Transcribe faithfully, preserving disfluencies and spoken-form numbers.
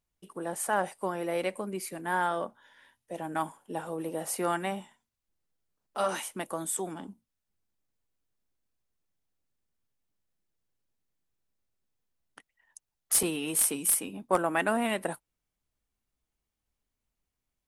películas, ¿sabes? Con el aire acondicionado, pero no, las obligaciones, ay, me consumen. Sí, sí, sí, por lo menos en el transcurso